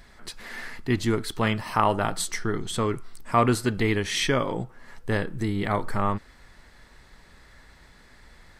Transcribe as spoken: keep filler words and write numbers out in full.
Did you explain how that's true? So how does the data show that the outcome